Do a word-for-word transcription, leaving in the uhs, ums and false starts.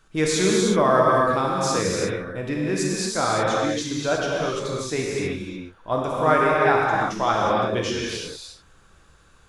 He assumed the garb of a common sailor, and in this disguise reached the Dutch coast in safety on the Friday after the trial of the bishops.